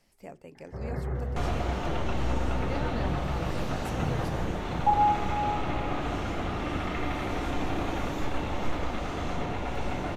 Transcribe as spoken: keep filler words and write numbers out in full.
helt enkelt. Och jag tror att det är